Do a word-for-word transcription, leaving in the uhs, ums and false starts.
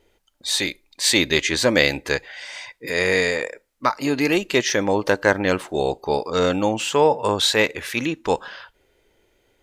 Sì, sì, decisamente. Eh, ma io direi che c'è molta carne al fuoco. Eh, non so eh, se Filippo